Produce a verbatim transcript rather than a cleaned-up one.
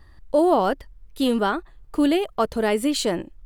OAuth किंवा खुले authorisation.